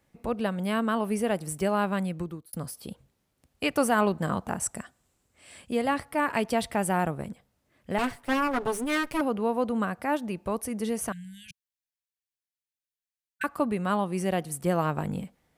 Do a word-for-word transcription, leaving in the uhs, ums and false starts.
podľa mňa malo vyzerať vzdelávanie budúcnosti? Je to záľudná otázka. Je ľahká aj ťažká zároveň. Ľahká, lebo z nejakého dôvodu má každý pocit, že sa môže... Ako by malo vyzerať vzdelávanie?